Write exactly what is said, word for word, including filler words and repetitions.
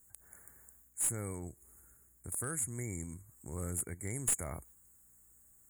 So, the first meme was a GameStop